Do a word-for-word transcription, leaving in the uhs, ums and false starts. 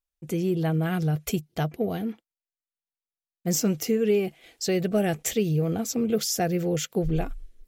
inte gillar när alla tittar på en. Men som tur är så är det bara treorna som lussar i vår skola